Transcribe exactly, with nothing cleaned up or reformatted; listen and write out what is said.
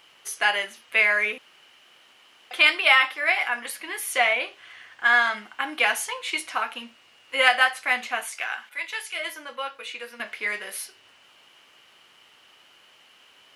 That is very, can be accurate, I'm just gonna say. Um, I'm guessing she's talking, yeah, that's Francesca. Francesca is in the book, but she doesn't appear this